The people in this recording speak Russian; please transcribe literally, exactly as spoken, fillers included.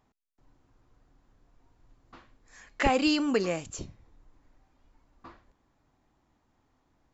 карим блядь